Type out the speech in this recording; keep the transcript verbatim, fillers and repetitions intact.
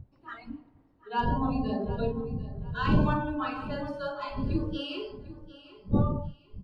Radha Muridhar, but I want to myself, sir, thank you A